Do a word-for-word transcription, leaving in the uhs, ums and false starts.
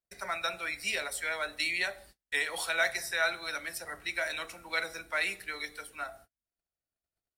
está mandando hoy día la ciudad de Valdivia. Eh, ojalá que sea algo que también se replica en otros lugares del país. Creo que esto es una